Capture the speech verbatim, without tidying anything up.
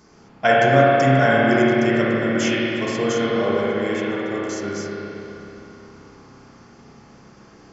I do not think I am willing to take up a membership for social or recreational purposes.